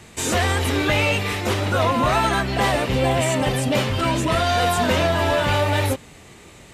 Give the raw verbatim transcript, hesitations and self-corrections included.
Let's make the world a better place. Let's make the world. Let's make the world.